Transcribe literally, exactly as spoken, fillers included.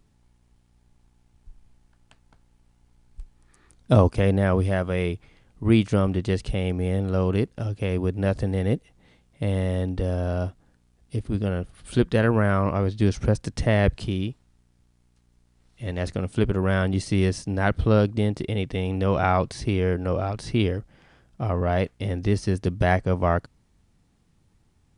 Okay, now we have a redrum that just came in, loaded, okay, with nothing in it. And uh, if we're going to flip that around, all I was do is press the tab key. And that's going to flip it around. You see it's not plugged into anything. No outs here, no outs here. All right, and this is the back of our